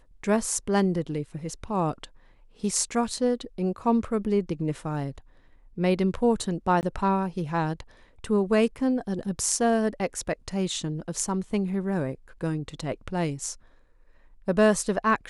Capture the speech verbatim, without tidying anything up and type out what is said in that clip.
dressed splendidly for his part, he strutted, incomparably dignified, made important by the power he had to awaken an absurd expectation of something heroic going to take place. A burst of action